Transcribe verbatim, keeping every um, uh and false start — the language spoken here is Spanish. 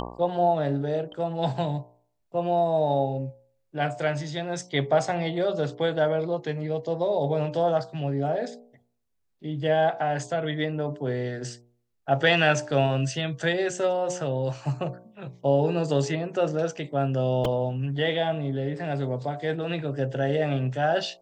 como el ver cómo, cómo las transiciones que pasan ellos después de haberlo tenido todo, o bueno, todas las comodidades, y ya a estar viviendo pues apenas con cien pesos o, o unos doscientos. Ves que cuando llegan y le dicen a su papá que es lo único que traían en cash,